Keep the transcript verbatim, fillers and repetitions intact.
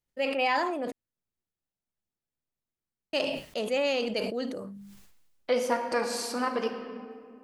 recreadas en otras que es de, de culto. Exacto, es una película